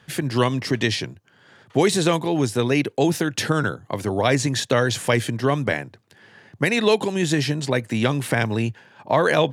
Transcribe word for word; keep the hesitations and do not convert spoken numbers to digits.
and drum tradition. Boyce's uncle was the late Other Turner of the Rising Stars Fife and Drum Band. Many local musicians, like the Young family, R L